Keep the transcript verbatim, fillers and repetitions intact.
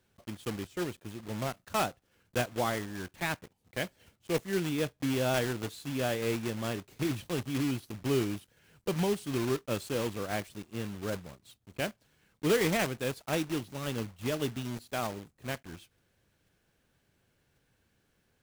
somebody's service because it will not cut that wire you're tapping, okay? So if you're the F B I or the C I A, you might occasionally use the blues, but most of the uh, cells are actually in red ones, okay? Well, there you have it. That's Ideal's line of jelly bean-style connectors.